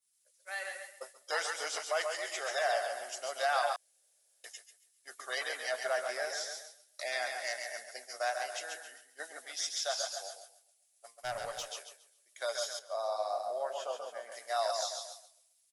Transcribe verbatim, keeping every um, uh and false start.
There's, there's a bright future ahead, and there's no doubt. If you're creative and you have good ideas and, and, and things of that nature, you're going to be successful no matter what you do. Because uh, more so than anything else,